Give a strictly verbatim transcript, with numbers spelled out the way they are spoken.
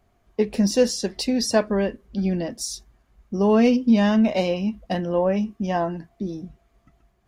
It consists of two separate units, Loy Yang A and Loy Yang B.